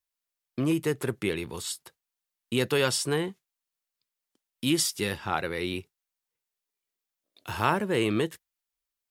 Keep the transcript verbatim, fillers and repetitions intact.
Mějte trpělivost. Je to jasné? Jistě, Harvey. Harvey Mitchell